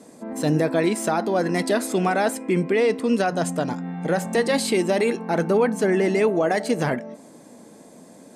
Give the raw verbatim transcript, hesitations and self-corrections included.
संध्याकाळी सात वाजण्याच्या सुमारास पिंपळे येथून जात असताना रस्त्याच्या शेजारील अर्धवट जळलेले वडाचे झाड